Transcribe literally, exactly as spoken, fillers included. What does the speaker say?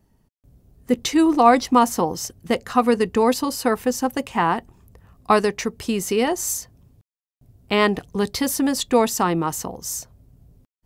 The two large muscles that cover the dorsal surface of the cat are the trapezius and latissimus dorsi muscles.